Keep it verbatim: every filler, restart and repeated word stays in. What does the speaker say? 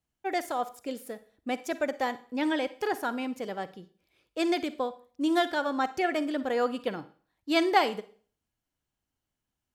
നിങ്ങളുടെ soft skills മെച്ചപ്പെടുത്താൻ ഞങ്ങൾ എത്ര സമയം ചെലവാക്കി, എന്നിട്ടിപ്പോ നിങ്ങൾക്ക് അവ മറ്റെവിടെങ്കിലും പ്രയോഗിക്കണോ? എന്താ ഇത്?